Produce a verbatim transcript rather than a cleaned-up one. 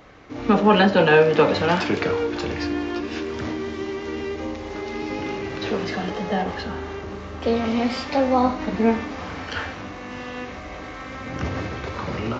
Man får hålla en stund överhuvudtaget sådär. Trycka ihop det liksom. Jag tror vi ska ha lite där också. Det måste vara bra. Kolla.